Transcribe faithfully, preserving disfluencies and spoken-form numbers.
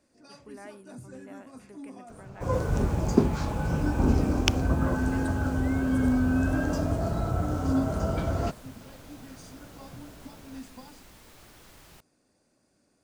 película y la familia de Kenneth Branagh.